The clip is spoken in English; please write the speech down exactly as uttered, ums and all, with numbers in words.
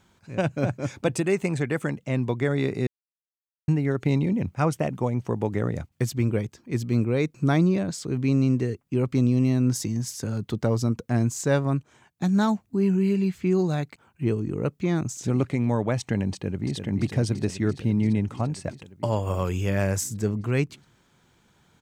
Yeah. But today things are different, and Bulgaria is in the European Union. How's that going for Bulgaria? It's been great. It's been great. Nine years we've been in the European Union since uh, two thousand seven, and now we really feel like real Europeans. They're looking more Western instead of Eastern because of this European Union concept. Oh, yes. The great